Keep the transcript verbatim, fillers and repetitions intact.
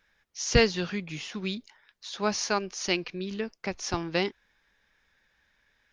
seize rue du Souy, soixante-cinq mille quatre cent vingt